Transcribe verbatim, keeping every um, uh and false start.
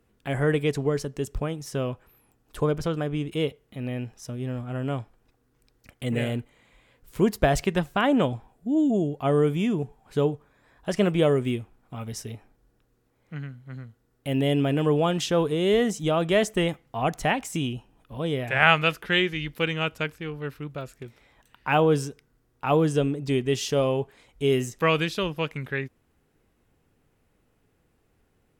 I heard it gets worse at this point, so twelve episodes might be it. And then, so, you know, I don't know. And yeah. then Fruits Basket, the final. Ooh, our review. So that's going to be our review, obviously. Mm-hmm, mm-hmm. And then my number one show is, y'all guessed it, Odd Taxi. Oh, yeah. Damn, that's crazy. You putting Odd Taxi over Fruit Basket. I was, I was, um, dude, this show is... Bro, this show is fucking crazy.